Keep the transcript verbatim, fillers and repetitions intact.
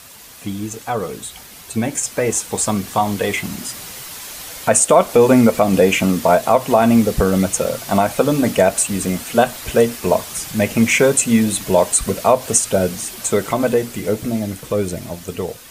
these arrows to make space for some foundations. I start building the foundation by outlining the perimeter, and I fill in the gaps using flat plate blocks, making sure to use blocks without the studs to accommodate the opening and closing of the door.